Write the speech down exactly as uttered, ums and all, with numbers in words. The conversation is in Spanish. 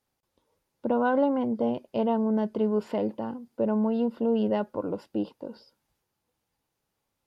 Probablemente eran una tribu celta, pero muy influida por los pictos.